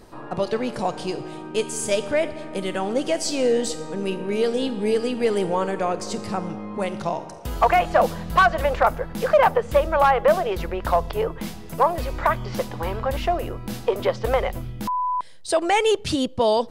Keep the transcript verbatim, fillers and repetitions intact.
about the recall cue. It's sacred, and it only gets used when we really, really, really want our dogs to come when called. Okay, so positive interrupter. You could have the same reliability as your recall cue as long as you practice it the way I'm going to show you in just a minute. So many people